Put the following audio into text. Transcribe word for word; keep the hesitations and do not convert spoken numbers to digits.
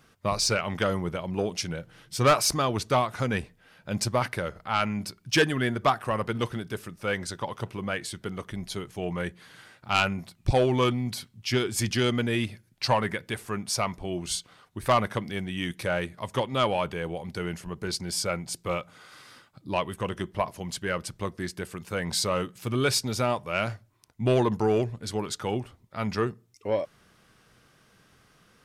That's it. I'm going with it. I'm launching it. So that smell was dark honey and tobacco. And genuinely in the background, I've been looking at different things. I've got a couple of mates who've been looking to it for me. And Poland, Jersey, Germany, trying to get different samples. We found a company in the U K. I've got no idea what I'm doing from a business sense, but like we've got a good platform to be able to plug these different things. So for the listeners out there, Maul and Brawl is what it's called. Andrew? What?